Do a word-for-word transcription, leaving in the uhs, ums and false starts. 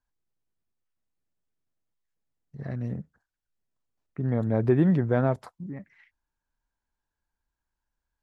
Yani bilmiyorum ya. Dediğim gibi ben artık